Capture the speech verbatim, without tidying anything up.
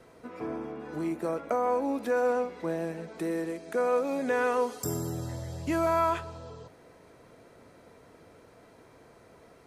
We got older, where did it go now? You are